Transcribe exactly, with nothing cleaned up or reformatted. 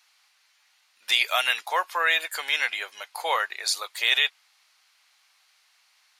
The unincorporated community of McCord is located